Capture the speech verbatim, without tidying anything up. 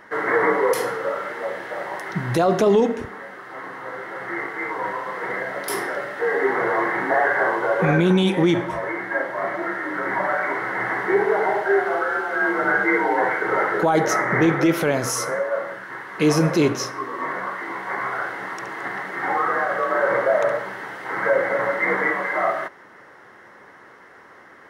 Delta loop. Mini whip. Quite big difference, isn't it?